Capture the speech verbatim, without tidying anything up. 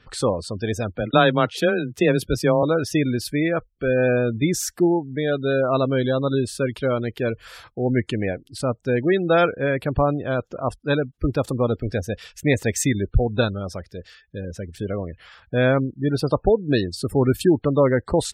också, som till exempel live-matcher, tv-specialer, sillysvep, eh, disco med eh, alla möjliga analyser, kröniker och mycket mer. Så att eh, gå in där, eh, kampanj at aft- eller .aftonbladet punkt se snedstreck sillypodden har jag sagt det eh, säkert fyra gånger. Eh, vill du sätta podd med så får du fjorton dagar kost